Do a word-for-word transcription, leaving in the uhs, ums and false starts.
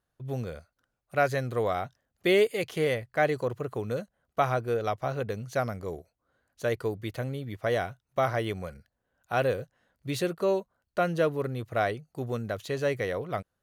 बुङो, राजेन्द्रआ बे एखे कारिकरफोरखौनो बाहागो लाफाहोदों जानांगौ, जायखौ बिथांनि बिफाया बाहायोमोन आरो बिसोरखौ तंजावुरनिफ्राय गुबुन दाबसे जायगायाव लांदोंमोन।